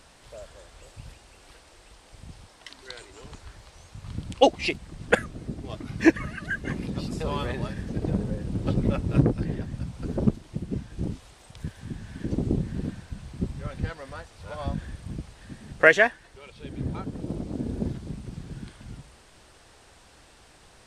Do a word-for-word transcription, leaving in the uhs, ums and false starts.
Oh shit! What? You're on camera, mate. Smile. Pressure?